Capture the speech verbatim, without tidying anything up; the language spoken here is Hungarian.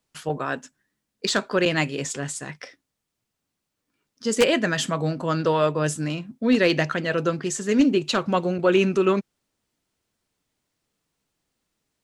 fogad, és akkor én egész leszek. És ezért érdemes magunkon dolgozni. Újra ide kanyarodunk vissza, azért mindig csak magunkból indulunk,